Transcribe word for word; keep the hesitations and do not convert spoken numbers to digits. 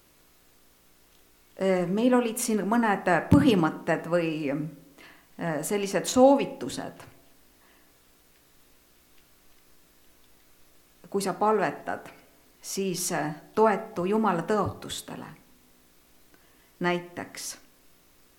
Meil olid siin mõned põhimõtted või sellised soovitused. Kui sa palvetad, siis toetu Jumala tõotustele. Näiteks